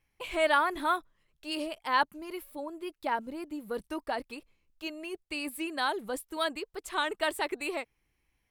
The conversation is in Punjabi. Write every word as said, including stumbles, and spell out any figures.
ਹੈਰਾਨ ਹਾਂ ਕੀ ਇਹ ਐਪ ਮੇਰੇ ਫੋਨ ਦੇ ਕੈਮਰੇ ਦੀ ਵਰਤੋਂ ਕਰਕੇ ਕਿੰਨੀ ਤੇਜ਼ੀ ਨਾਲ ਵਸਤੂਆਂ ਦੀ ਪਛਾਣ ਕਰ ਸਕਦੀ ਹੈ।